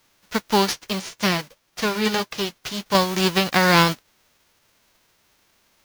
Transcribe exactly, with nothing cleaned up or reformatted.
proposed instead to relocate people living around